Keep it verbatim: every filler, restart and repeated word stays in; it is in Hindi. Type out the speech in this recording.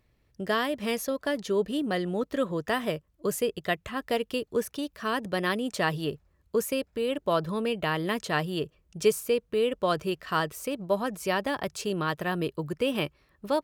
गाय भैंसों का जो भी मल मूत्र होता है उसे इकट्ठा करके उसकी खाद बनानी चाहिए, उसे पेड़ पौधों में डालना चाहिए जिससे पेड़ पौधे खाद से बहुत ज़्यादा अच्छी मात्रा में उगते हैं व